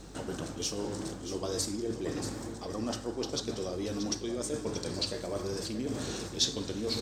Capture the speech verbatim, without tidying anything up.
Eso, eso va a decidir el Pleno. Habrá unas propuestas que todavía no hemos podido hacer porque tenemos que acabar de definir ese contenido.